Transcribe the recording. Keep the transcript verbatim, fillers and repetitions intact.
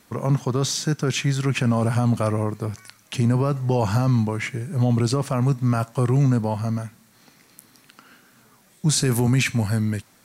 قرآن خدا سه تا چیز رو کنار هم قرار داد که اینا باید با هم باشه. امام رضا فرمود مقرون با همن. او سومیش مهمه.